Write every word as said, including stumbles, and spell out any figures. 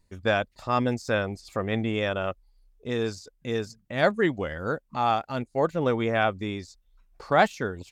that common sense from Indiana is is everywhere. Uh, unfortunately, we have these pressures